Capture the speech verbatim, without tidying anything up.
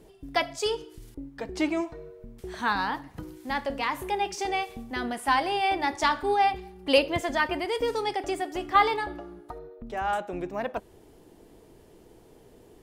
कच्ची। कच्ची क्यों? हाँ, ना तो गैस कनेक्शन है, ना मसाले है, ना चाकू है। प्लेट में सजा के दे देती हूँ तुम्हें कच्ची सब्जी, खा लेना। क्या तुम भी तुम्हारे पत...